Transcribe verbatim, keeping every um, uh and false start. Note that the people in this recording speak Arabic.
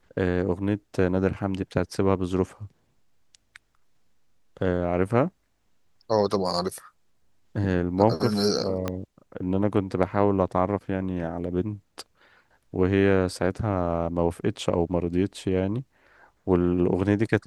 آه، أغنية نادر حمدي بتاعت سيبها بظروفها. آه، عارفها. اه طبعا عارفها. آه، الموقف أنا- آه، إن أنا كنت بحاول أتعرف يعني على بنت، وهي ساعتها ما وافقتش أو ما رضيتش يعني. والأغنية دي كانت